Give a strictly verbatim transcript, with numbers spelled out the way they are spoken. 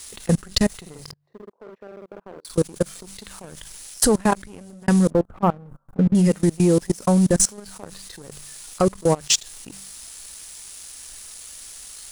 and protected it to the courtyard of the house where the afflicted heart, so happy in the memorable time when he had revealed his own desolate heart to it, outwatched